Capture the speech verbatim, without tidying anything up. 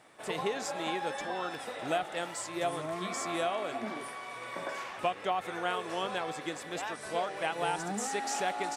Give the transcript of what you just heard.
To his knee, the torn left M C L and P C L, and bucked off in round one. That was against Mister Clark. That lasted six seconds.